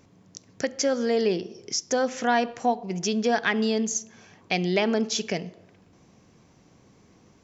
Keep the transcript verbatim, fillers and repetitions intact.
Pecel Lele Stir Fry pork with ginger onions and Lemon Chicken